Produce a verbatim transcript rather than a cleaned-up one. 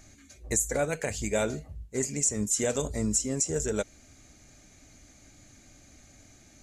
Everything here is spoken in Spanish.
Estrada Cajigal es licenciado en Ciencias de la Comunicación.